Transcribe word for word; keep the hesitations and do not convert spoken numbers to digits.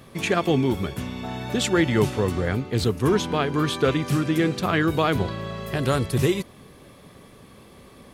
Chapel Movement. This radio program is a verse-by-verse study through the entire Bible. And on today's